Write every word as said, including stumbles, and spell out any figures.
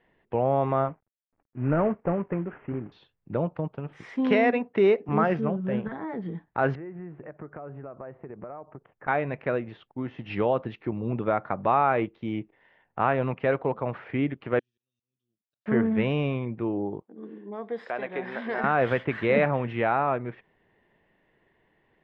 diploma, não estão tendo filhos. Não estão tendo filhos. Sim. Querem ter, mas Isso não é têm. Verdade. Às vezes é por causa de lavagem cerebral, porque cai naquele discurso idiota de que o mundo vai acabar e que, ah, eu não quero colocar um filho que vai fervendo. Hum, cai naquele, ah, vai ter guerra mundial, meu filho.